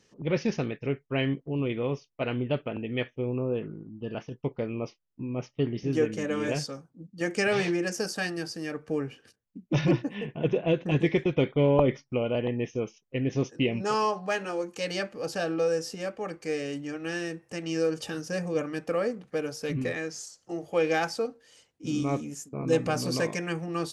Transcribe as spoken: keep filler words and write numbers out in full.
Gracias a Metroid Prime uno y dos, para mí la pandemia fue una de, de las épocas más, más felices de Yo mi quiero vida. eso. Yo quiero vivir ese sueño, señor Poole. ¿A, ti a- a ti qué te tocó explorar en esos, en esos tiempos? No, bueno, quería, o sea, lo decía porque yo no he tenido el chance de jugar Metroid, pero sé Ujú. que es un juegazo No, y s- no, de no, no, paso no, sé que no. no es uno